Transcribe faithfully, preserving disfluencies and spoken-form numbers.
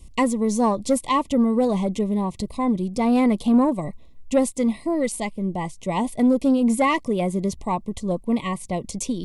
As a result, just after Marilla had driven off to Carmody, Diana came over, dressed in her second-best dress and looking exactly as it is proper to look when asked out to tea.